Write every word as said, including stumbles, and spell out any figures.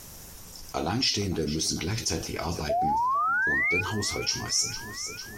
Alleinstehende müssen gleichzeitig arbeiten und den Haushalt schmeißen.